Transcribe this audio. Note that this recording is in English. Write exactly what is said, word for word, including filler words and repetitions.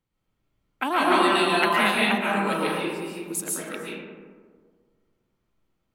I don't I don't really know. know. I I can't I can't I don't know if know if he if he was ever there.